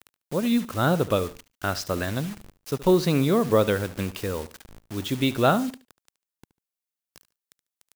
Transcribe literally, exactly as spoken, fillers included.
"What are you glad about?" asked Olenin. "Supposing your brother had been killed, would you be glad?"